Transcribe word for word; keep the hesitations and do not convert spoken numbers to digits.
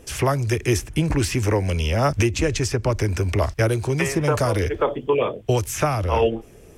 flanc de est, inclusiv România, de ceea ce se poate întâmpla. Iar în condițiile în care o țară... Au...